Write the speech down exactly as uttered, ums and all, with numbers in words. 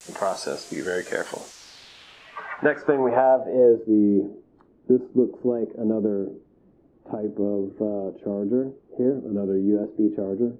the process. Be very careful. Next thing we have is the, this looks like another type of uh, charger here, another U S B charger.